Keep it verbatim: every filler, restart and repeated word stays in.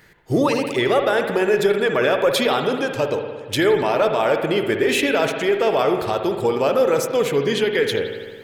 હું એક એવા બેંક મેનેજરને મળ્યા પછી આનંદિત હતો, જેઓ મારા બાળકની વિદેશી રાષ્ટ્રીયતાવાળું ખાતું ખોલવાનો રસ્તો શોધી શકે છે.